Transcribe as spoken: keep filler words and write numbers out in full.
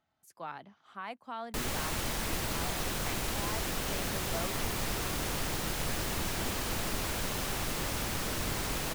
Squad, high quality